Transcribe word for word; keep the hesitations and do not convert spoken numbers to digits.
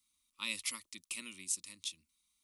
I attracted Kennedy's attention.